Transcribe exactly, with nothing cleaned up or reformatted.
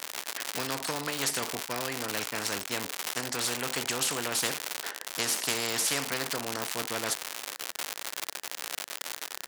uno come y está ocupado y no le alcanza el tiempo. Entonces lo que yo suelo hacer es que siempre le tomo una foto a las